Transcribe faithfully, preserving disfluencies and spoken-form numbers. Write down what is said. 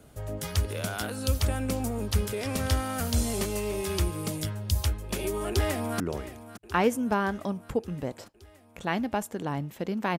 Eisenbahn und Puppenbett. Kleine Basteleien für den Weihnachten.